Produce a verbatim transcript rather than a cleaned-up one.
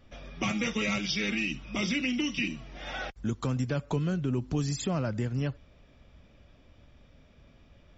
Bandeko ya Algérie, Bazui Minduki. Le candidat commun de l'opposition à la dernière